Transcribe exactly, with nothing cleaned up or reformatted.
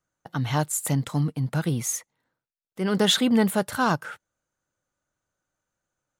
am Herzzentrum in Paris. Den unterschriebenen Vertrag